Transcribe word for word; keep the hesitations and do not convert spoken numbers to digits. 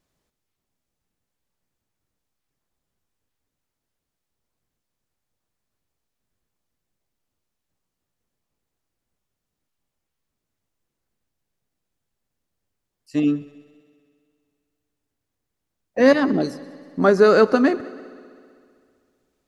Sim. É, mas, mas eu, eu também